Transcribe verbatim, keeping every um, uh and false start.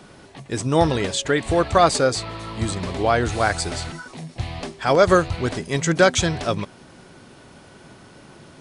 is normally a straightforward process using Meguiar's waxes. However, with the introduction of